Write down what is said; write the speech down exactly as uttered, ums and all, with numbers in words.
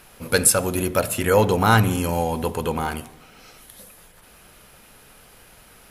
Pensavo di ripartire o domani o dopodomani.